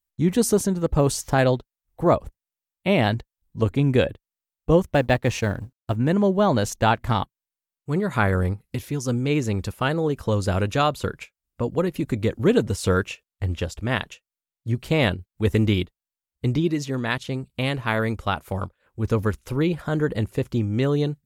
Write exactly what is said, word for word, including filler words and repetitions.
You just listened to the posts titled Growth and Looking Good, both by Becca Schern of minimal wellness dot com. When you're hiring, it feels amazing to finally close out a job search. But what if you could get rid of the search and just match? You can with Indeed. Indeed is your matching and hiring platform with over three hundred fifty million